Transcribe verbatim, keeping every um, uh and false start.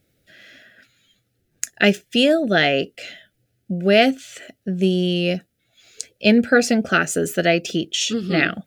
I feel like with the in-person classes that I teach mm-hmm. now,